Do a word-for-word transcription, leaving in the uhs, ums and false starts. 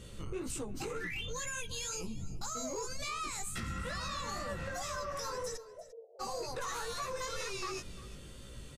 It's okay. What are you? Oh, mess! No! Welcome to the... Oh,